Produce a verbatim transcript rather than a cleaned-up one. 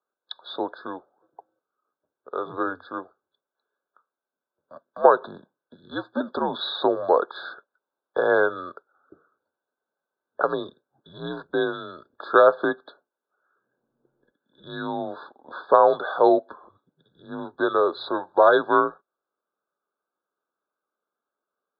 So true. That's very true. Marky, you've been through so much, and I mean, you've been trafficked, you've found help, you've been a survivor.